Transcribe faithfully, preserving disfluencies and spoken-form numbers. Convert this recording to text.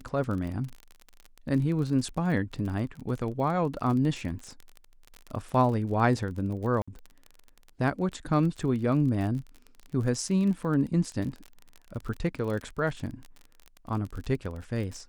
clever man, and he was inspired tonight with a wild omniscience, a folly wiser than the world, that which comes to a young man who has seen for an instant a particular expression on a particular face.